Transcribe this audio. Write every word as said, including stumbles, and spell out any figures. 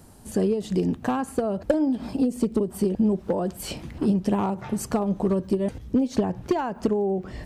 Să ieși din casă, în instituții nu poți intra cu scaun cu rotile, nici la teatru.